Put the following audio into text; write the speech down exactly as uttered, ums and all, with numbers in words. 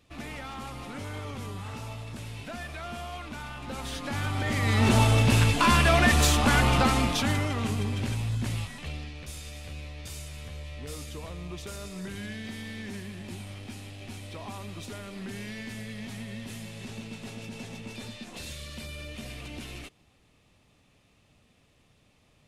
Understand me, to understand me.